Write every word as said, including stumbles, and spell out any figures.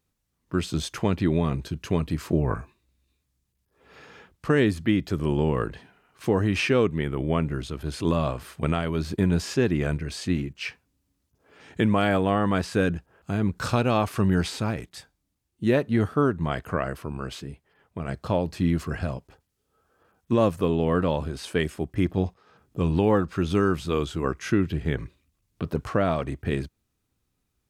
verses twenty-one to twenty-four. Praise be to the Lord, for he showed me the wonders of his love when I was in a city under siege. In my alarm I said, I am cut off from your sight. Yet you heard my cry for mercy when I called to you for help. Love the Lord, all his faithful people. The Lord preserves those who are true to him, but the proud he pays